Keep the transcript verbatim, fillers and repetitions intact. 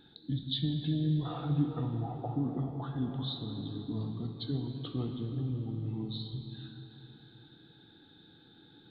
Ikindi niba hari amakuru akwiye gusangirwa hagati y'abaturage n'umuyobozi